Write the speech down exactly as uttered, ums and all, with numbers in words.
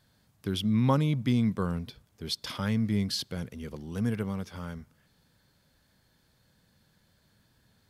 There's money being burned, there's time being spent, and you have a limited amount of time.